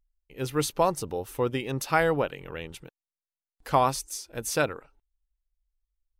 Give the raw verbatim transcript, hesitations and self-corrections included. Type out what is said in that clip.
is responsible for the entire wedding arrangement, costs, et cetera.